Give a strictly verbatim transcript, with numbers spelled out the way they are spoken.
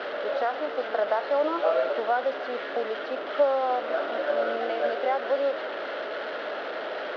частност е страдателна. Това да си политик не, не трябва да бъде